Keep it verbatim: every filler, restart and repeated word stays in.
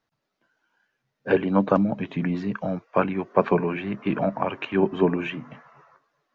Elle est notamment utilisée en paléopathologie et en archéozoologie.